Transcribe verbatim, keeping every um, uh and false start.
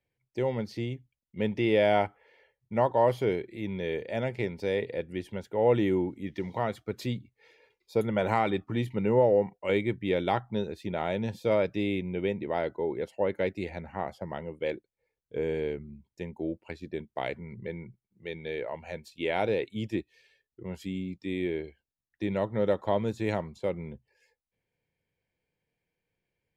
Det må man sige. Men det er nok også en øh, anerkendelse af, at hvis man skal overleve i et demokratisk parti, sådan at man har lidt politisk manøvrerum, og ikke bliver lagt ned af sine egne, så er det en nødvendig vej at gå. Jeg tror ikke rigtigt, at han har så mange valg, øh, den gode præsident Biden, men, men øh, om hans hjerte er i det, vil man sige, det, øh, det er nok noget, der er kommet til ham sådan